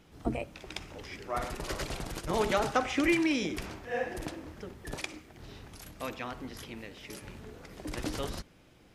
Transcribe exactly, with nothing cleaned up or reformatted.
Okay. Oh shit, right. No, John, stop shooting me! Oh, Jonathan just came there to shoot me. That's so